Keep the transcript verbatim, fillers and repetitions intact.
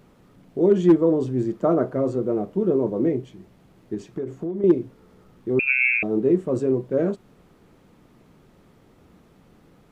Hoje vamos visitar a Casa da Natura novamente. Esse perfume eu andei fazendo teste.